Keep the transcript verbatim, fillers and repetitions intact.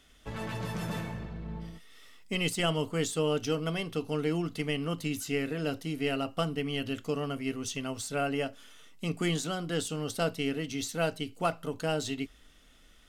Iniziamo questo aggiornamento con le ultime notizie relative alla pandemia del coronavirus in Australia. In Queensland sono stati registrati quattro casi di